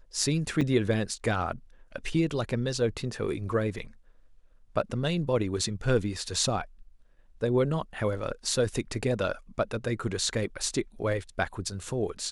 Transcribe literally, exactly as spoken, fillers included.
seen through the advanced guard, appeared like a mezzotinto engraving, but the main body was impervious to sight. They were not, however, so thick together but that they could escape a stick waved backwards and forwards.